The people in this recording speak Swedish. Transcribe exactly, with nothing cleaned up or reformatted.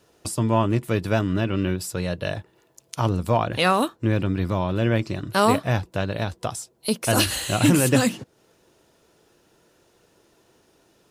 Som vanligt varit vänner och nu så är det allvar. Ja. Nu är de rivaler verkligen. Ja. Det är äta eller ätas. Exakt. Eller, ja, eller det.